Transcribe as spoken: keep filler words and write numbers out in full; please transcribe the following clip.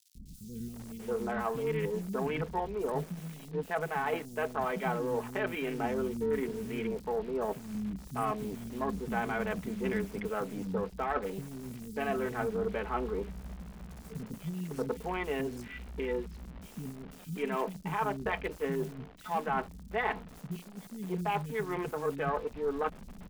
Doesn't matter how late it is. Don't eat a full meal. Just have an ice. That's how I got a little heavy in my early thirties, was eating a full meal. Um, most of the time I would have two dinners because I would be so starving. Then I learned how to go to bed hungry. But the point is, is, you know, have a second to calm down. Then, get back to your room at the hotel. If you're lucky